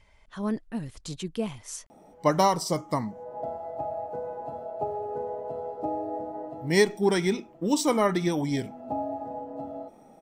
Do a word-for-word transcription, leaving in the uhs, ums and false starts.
How on earth did you guess? Padar Sattam. மேற்கூரையில் ஊசலாடிய உயிர்.